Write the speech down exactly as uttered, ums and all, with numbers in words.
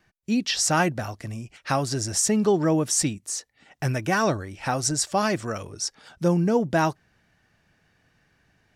Each side balcony houses a single row of seats, and the gallery houses five rows, though no balcony